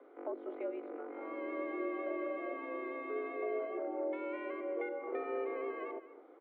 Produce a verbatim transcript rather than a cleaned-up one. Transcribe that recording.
El socialisme.